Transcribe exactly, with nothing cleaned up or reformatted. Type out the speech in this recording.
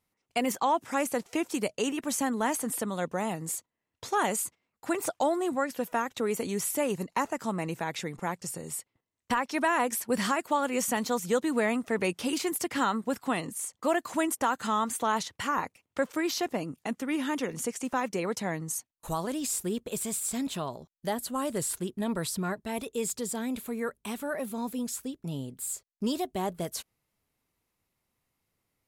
And is all priced at fifty to eighty percent less than similar brands. Plus, Quince only works with factories that use safe and ethical manufacturing practices. Pack your bags with high-quality essentials you'll be wearing for vacations to come with Quince. Go to quince.com slash pack for free shipping and three sixty-five day returns. Quality sleep is essential. That's why the Sleep Number Smart Bed is designed for your ever-evolving sleep needs. Need a bed that's